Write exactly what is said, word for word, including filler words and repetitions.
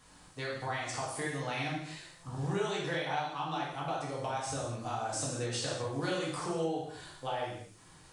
Their brand is called Fear the Lamb. Really great. I, I'm like, I'm about to go buy some uh, some of their stuff, but really cool, like